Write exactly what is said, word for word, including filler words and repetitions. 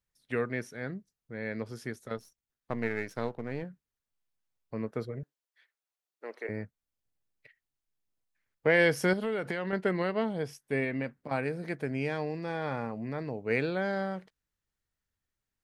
Journey's End. Eh, no sé si estás familiarizado con ella o no te suena. Ok. Pues es relativamente nueva. Este, me parece que tenía una, una novela.